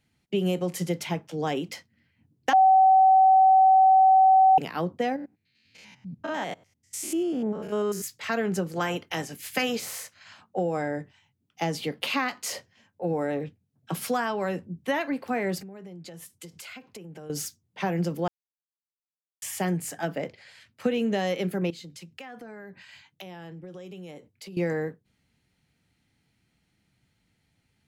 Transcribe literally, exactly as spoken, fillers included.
being able to detect light. That's out there. But seeing those patterns of light as a face or as your cat or a flower, that requires more than just detecting those patterns of light, sense of it, putting the information together and relating it to your